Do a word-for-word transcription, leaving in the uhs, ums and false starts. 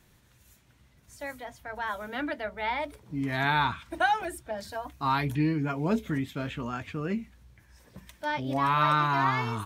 Served us for a while. Remember the red? Yeah. That was special. I do. That was pretty special, actually. But you wow. know what, you guys?